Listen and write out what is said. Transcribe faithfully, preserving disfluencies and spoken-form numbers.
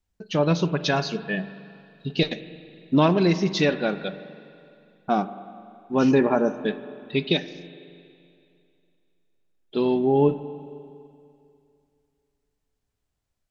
चौदह सौ पचास रुपए है। ठीक है, नॉर्मल एसी चेयर कार का। हाँ, वंदे भारत पे। ठीक है, तो वो